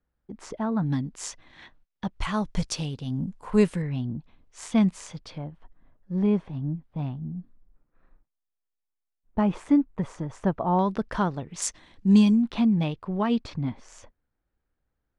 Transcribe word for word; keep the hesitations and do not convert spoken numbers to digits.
its elements, a palpitating, quivering, sensitive, living thing. By synthesis of all the colors, men can make whiteness.